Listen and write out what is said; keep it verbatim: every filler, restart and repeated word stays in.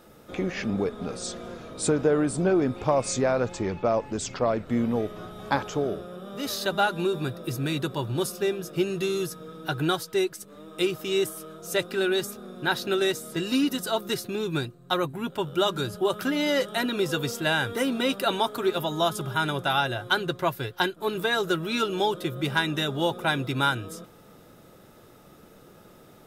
Prosecution witness. So there is no impartiality about this tribunal at all. This Shahbag movement is made up of Muslims, Hindus, agnostics, atheists, secularists, nationalists. The leaders of this movement are a group of bloggers who are clear enemies of Islam. They make a mockery of Allah subhanahu wa ta'ala and the Prophet and unveil the real motive behind their war crime demands.